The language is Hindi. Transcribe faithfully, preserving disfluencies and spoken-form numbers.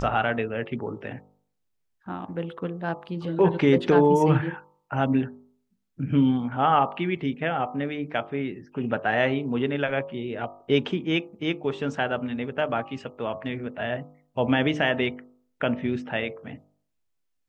सहारा डेजर्ट ही बोलते हैं। हाँ बिल्कुल, आपकी जनरल ओके नॉलेज तो काफी सही है। हम हम्म हाँ, आपकी भी ठीक है, आपने भी काफी कुछ बताया ही। मुझे नहीं लगा कि आप एक ही एक एक क्वेश्चन शायद आपने नहीं बताया, बाकी सब तो आपने भी बताया है। और मैं भी शायद एक कंफ्यूज था एक में।